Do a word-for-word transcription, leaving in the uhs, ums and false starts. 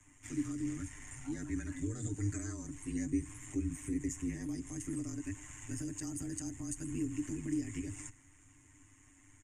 तो दिखा दूंगा मैं। ये अभी मैंने थोड़ा सा ओपन करा है और ये अभी फुल फिट इसकी है भाई, पाँच फीट बता रहे थे। वैसे अगर चार साढ़े चार पाँच तक भी होगी तो भी बढ़िया है, ठीक है।